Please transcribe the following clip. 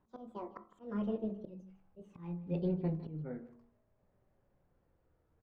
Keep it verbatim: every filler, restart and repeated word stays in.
Martin is beside the infantry verb.